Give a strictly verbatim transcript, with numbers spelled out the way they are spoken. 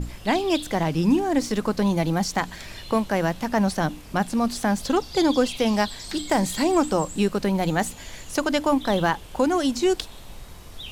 来月からリニューアルすることになりました。今回は高野さん、松本さん揃ってのご出演が一旦最後ということになります。そこで今回はこの移住